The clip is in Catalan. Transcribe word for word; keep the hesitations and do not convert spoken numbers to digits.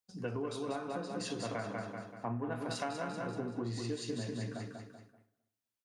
de dues plantes i soterrani, amb una façana de composició simètrica.